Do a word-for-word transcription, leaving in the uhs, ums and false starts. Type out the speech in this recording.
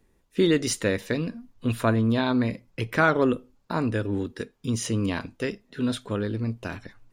Figlio di Stephen, un falegname, e Carol Underwood, insegnante di una scuola elementare.